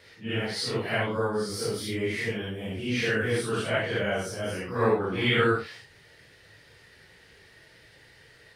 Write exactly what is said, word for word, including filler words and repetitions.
Yes, so Cattle Growers Association, and, and he shared his perspective as, as a grower leader.